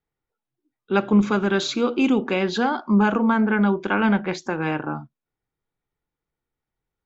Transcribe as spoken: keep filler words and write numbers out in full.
La Confederació Iroquesa va romandre neutral en aquesta guerra.